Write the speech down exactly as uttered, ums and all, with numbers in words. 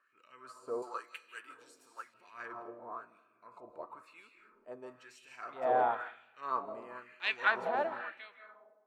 I was so like ready just to like vibe on Uncle Buck with you, and then just to have yeah. To, like, oh man, I've I've had it work out